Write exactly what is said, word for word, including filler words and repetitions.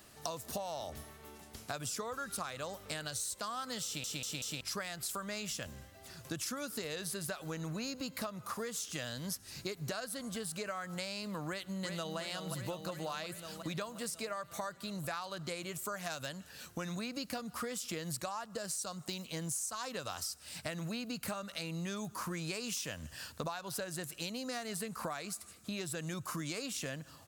of Paul. Have a shorter title, An Astonishing Transformation. The truth is, is that when we become Christians, it doesn't just get our name written in the Lamb's Book of Life. We don't just get our parking validated for heaven. When we become Christians, God does something inside of us, and we become a new creation. The Bible says, if any man is in Christ, he is a new creation.